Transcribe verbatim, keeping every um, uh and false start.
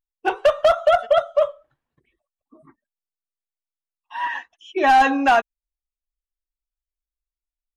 天哪！